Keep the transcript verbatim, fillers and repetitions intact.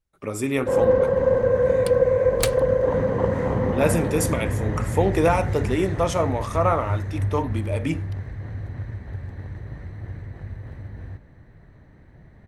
برازيليان فونك. لازم تسمع الفونك. الفونك ده حتى تلاقيه انتشر مؤخرا على التيك توك، بيبقى بيه